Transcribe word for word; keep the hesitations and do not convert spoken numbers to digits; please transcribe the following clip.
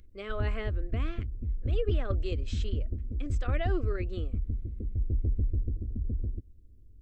Now I have him back, maybe I'll get a ship and start over again.